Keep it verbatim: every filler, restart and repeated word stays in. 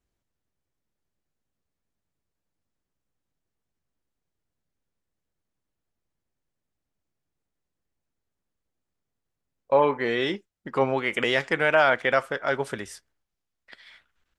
Ok, como que creías que no era, que era fe- algo feliz.